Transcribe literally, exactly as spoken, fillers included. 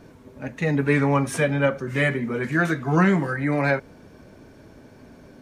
I tend to be the one setting it up for Debbie, but if you're the groomer, you won't have